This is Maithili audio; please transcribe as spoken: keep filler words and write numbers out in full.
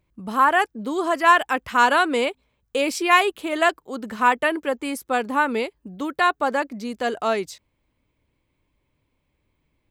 भारत दू हजार अठारह मे एशियाई खेलक उद्घाटन प्रतिस्पर्धामे दूटा पदक जीतल अछि।